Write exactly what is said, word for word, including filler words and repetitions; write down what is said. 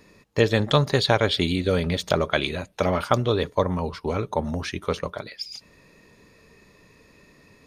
Desde entonces ha residido en esta localidad, trabajando de forma usual con músicos locales.